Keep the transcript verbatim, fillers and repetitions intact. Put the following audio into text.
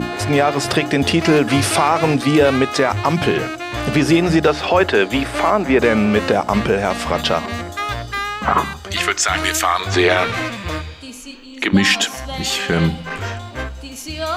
Letzten Jahres trägt den Titel "Wie fahren wir mit der Ampel?" Wie sehen Sie das heute? Wie fahren wir denn mit der Ampel, Herr Fratscher? Ich würde sagen, wir fahren sehr gemischt. Ich ähm